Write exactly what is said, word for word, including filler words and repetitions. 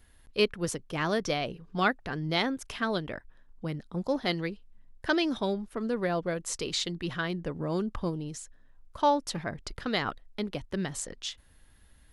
It was a gala day marked on Nan's calendar when Uncle Henry, coming home from the railroad station behind the roan ponies, called to her to come out and get the message.